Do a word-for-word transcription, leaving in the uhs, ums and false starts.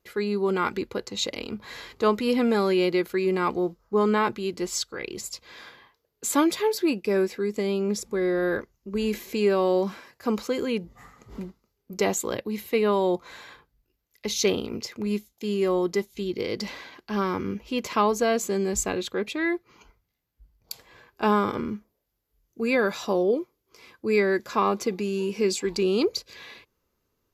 for you will not be put to shame. Don't be humiliated, for you not will, will not be disgraced. Sometimes we go through things where we feel completely desolate. We feel ashamed. We feel defeated. Um, he tells us in this side of scripture, um, we are whole. We are called to be his redeemed.